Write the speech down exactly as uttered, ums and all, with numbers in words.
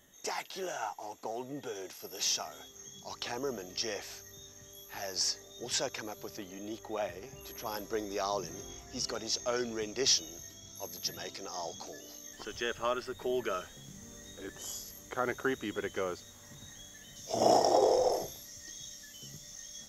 spectacular, our golden bird for the show. Our cameraman, Jeff, has also come up with a unique way to try and bring the owl in. He's got his own rendition of the Jamaican owl call. So Jeff, how does the call go? It's kind of creepy, but it goes.